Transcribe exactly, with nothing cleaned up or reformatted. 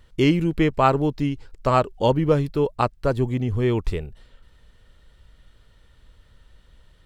এই রূপে পার্বতী তাঁর অবিবাহিত আত্মা যোগিনী হয়ে ওঠেন।